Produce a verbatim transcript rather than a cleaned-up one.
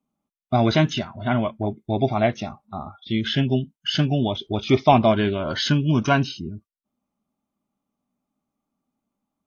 啊，我先讲，我先我我我不妨来讲啊，至于申宫，申宫我我去放到这个申宫的专题。